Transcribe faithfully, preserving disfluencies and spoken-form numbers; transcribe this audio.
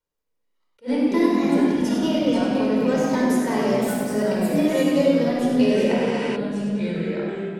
Wellington has a teaching area for the first time skiers, the accelerated learning area.